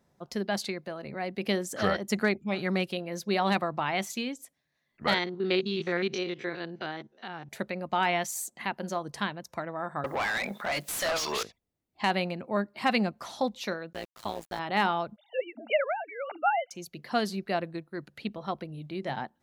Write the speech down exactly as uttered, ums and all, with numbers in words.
to the best of your ability, right? Because uh, it's a great point you're making is we all have our biases. Right. And we may be very data-driven, but uh, tripping a bias happens all the time. It's part of our hardwiring, right? So Absolutely. having an or having a culture that calls that out, so you can get around your own biases because you've got a good group of people helping you do that.